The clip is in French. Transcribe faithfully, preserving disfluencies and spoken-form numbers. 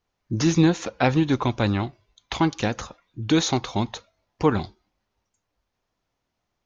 dix-neuf avenue de Campagnan, trente-quatre, deux cent trente, Pollen